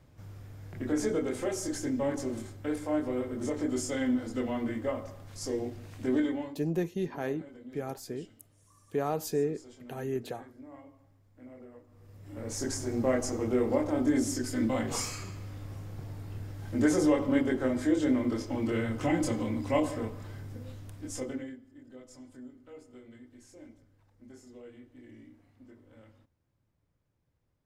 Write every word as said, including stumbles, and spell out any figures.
You can see that the first sixteen bytes of F five are exactly the same as the one they got. So they really want. जिंदगी हाय प्यार से प्यार से ढाए जा. sixteen bytes over there. What are these sixteen bytes? And this is what made the confusion on the on the client side, on the Cloudflare. It suddenly it got something else than it sent, and this is why he, he, the, uh,